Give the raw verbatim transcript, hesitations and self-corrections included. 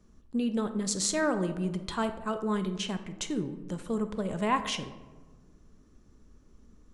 need not necessarily be the type outlined in Chapter two, the photoplay of action.